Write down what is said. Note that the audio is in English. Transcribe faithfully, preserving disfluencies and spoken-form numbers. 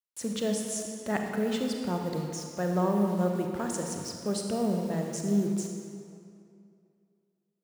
suggests that gracious providence, by long and lovely processes, forestalling man's needs,